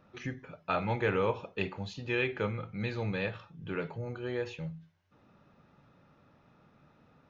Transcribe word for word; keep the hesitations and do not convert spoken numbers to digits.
occupe à Mangalore est considérée comme maison-mère de la congrégation.